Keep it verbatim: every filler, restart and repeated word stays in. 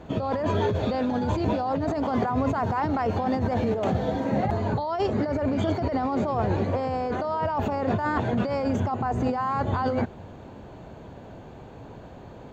del municipio. Hoy nos encontramos acá en Balcones de Girón. Hoy los servicios que tenemos son eh, toda la oferta de discapacidad, adultos,